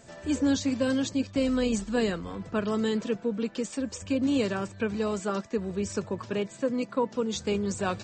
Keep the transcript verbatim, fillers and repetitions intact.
Iz naših današnjih tema izdvajamo. Parlament Republike Srpske nije raspravljao o zahtevu visokog predstavnika o poništenju zaključka